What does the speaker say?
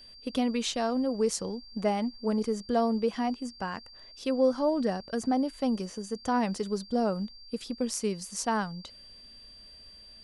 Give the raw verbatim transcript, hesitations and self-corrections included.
He can be shown a whistle, then, when it is blown behind his back, he will hold up as many fingers as the times it was blown, if he perceives the sound.